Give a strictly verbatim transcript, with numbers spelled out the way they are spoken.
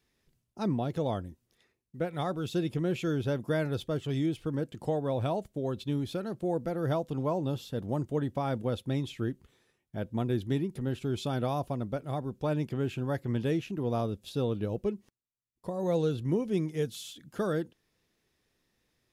I'm Michael Arney. Benton Harbor City Commissioners have granted a special use permit to Corewell Health for its new Center for Better Health and Wellness at one forty-five West Main Street. At Monday's meeting, commissioners signed off on a Benton Harbor Planning Commission recommendation to allow the facility to open. Corewell is moving its current